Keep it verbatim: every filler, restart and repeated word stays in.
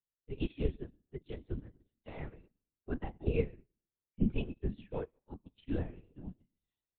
The issues of the gentleman's diary, when appeared, containing a short obituary notice